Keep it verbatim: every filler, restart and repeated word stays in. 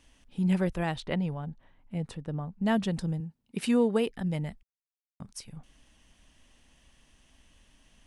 "He never thrashed anyone," answered the monk. "Now, gentlemen, if you will wait a minute, I'll tell you."